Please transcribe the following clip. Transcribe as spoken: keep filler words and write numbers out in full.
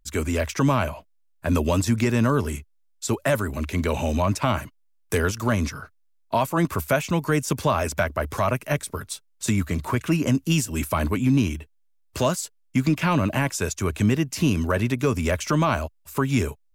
go the extra mile, and the ones who get in early so everyone can go home on time. There's Grainger, offering professional-grade supplies backed by product experts so you can quickly and easily find what you need. Plus, you can count on access to a committed team ready to go the extra mile for you.